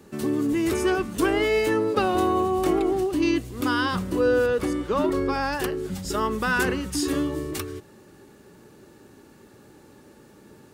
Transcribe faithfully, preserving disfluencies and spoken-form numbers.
Who needs a rainbow? Eat my words, go find somebody to